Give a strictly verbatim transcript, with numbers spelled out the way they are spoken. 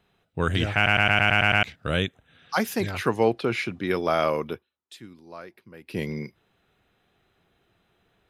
where he yeah. had, right? I think yeah. Travolta should be allowed to like making